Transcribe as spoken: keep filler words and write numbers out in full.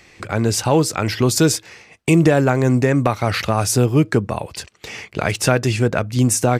eines Hausanschlusses in der Langen-Dembacher Straße rückgebaut. Gleichzeitig wird ab Dienstag